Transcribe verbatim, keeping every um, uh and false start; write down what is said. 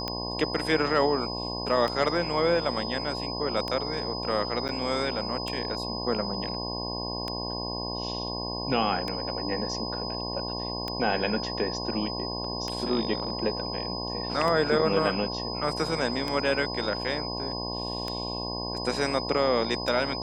¿Qué prefieres, Raúl? ¿Trabajar de nueve de la mañana a cinco de la tarde o trabajar de nueve de la noche a cinco de la mañana? No, no, en la mañana cinco de la tarde. Nada, la noche te destruye, te destruye Sí, no. completamente. No, y luego Turno de la no, noche. no estás en el mismo horario que la gente. Estás en otro, literalmente